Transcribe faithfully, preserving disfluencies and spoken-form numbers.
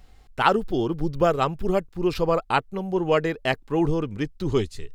তার উপর বুধবার রামপুরহাট পুরসভার আট নম্বর ওয়ার্ডের এক প্রৌঢ়র মৃত্যু হয়েছে